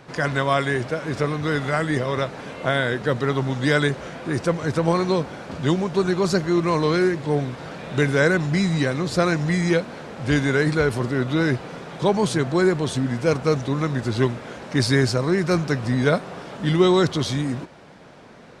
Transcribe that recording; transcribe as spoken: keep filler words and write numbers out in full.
Carnavales, está, está hablando de rallies ahora, eh, campeonatos mundiales. Estamos, estamos hablando de un montón de cosas que uno lo ve con verdadera envidia, ¿no? Sana envidia desde la isla de Fuerteventura. ¿Cómo se puede posibilitar tanto una administración que se desarrolle tanta actividad y luego esto sí?